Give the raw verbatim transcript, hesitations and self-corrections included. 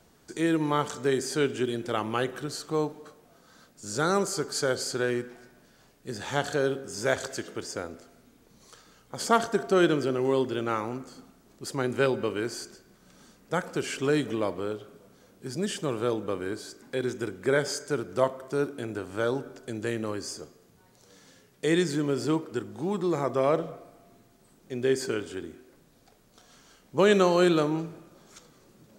Earmark day surgery into a microscope, zijn success rate is hecher zestig percent. Als achtig teuren zijn world renowned, das meint welbewusst, Doktor Schleglober ist nicht nur welbewusst, er ist der größte Doktor in der Welt in den Neuße. Er ist, wie man sagt, der Gudel Hadar in der Surgery. Boine Oilem